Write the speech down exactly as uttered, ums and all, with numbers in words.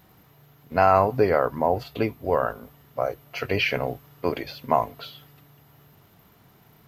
Now they are mostly worn by traditional Buddhist monks.